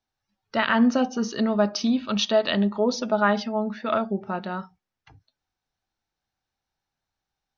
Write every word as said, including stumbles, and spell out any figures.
Der Ansatz ist innovativ und stellt eine große Bereicherung für Europa dar.